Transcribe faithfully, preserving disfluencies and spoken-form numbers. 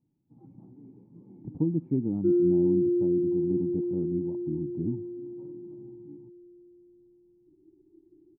To pull the trigger on it now and decide it a little bit early what we will do.